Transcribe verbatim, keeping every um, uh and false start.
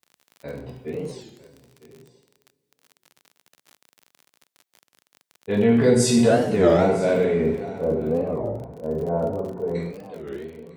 And you can see that there are very, very narrow. Like they are not going every